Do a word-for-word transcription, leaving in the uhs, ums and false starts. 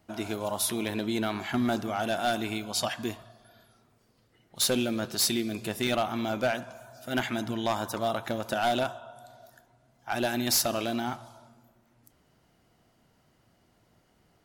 عبده ورسوله نبينا محمد وعلى آله وصحبه وسلم تسليما كثيرا. أما بعد، فنحمد الله تبارك وتعالى على أن يسر لنا